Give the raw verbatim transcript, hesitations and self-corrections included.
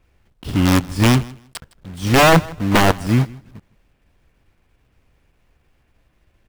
qui dit « Dieu m'a dit ».